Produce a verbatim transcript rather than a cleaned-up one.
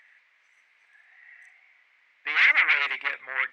The other way to get more